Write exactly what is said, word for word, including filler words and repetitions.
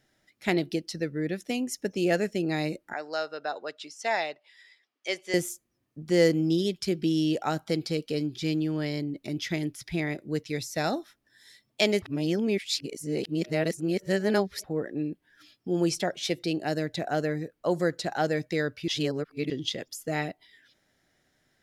kind of get to the root of things. But the other thing I, I love about what you said is this, the need to be authentic and genuine and transparent with yourself. And it's that is important when we start shifting other to other over to other therapeutic relationships, that